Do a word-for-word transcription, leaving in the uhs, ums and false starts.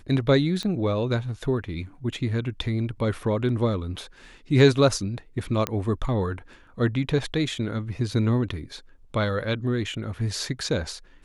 and by using well that authority which he had attained by fraud and violence, he has lessened, if not overpowered, our detestation of his enormities, by our admiration of his success,